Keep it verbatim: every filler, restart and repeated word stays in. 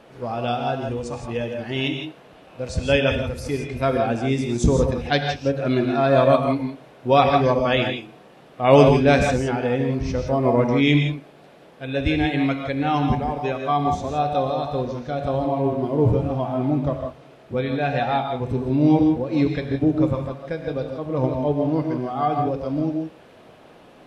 وعلى آله وصحبه أجمعين. درس الليلة في تفسير الكتاب العزيز من سورة الحج بدءا من الآية رقم واحد وأربعين. أعوذ بالله السميع العليم من الشيطان الرجيم. الذين إن مكناهم في الأرض أقاموا الصلاة وآتوا الزكاة وأمروا بالمعروف ونهوا عن المنكر ولله عاقبة الأمور وإن يكذبوك فقد كذبت قبلهم قوم نوح وعاد وثمود